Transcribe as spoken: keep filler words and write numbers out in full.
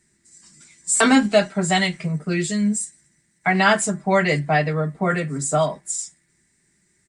Some of the presented conclusions are not supported by the reported results.